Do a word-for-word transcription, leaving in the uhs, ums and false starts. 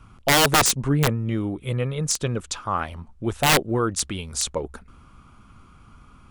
All this Brian knew in an instant of time, without words being spoken.